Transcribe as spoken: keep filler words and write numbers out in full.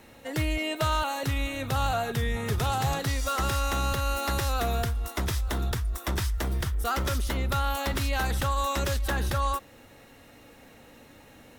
Liva, liva, liva, liva. صار بمشي باني عشور تشو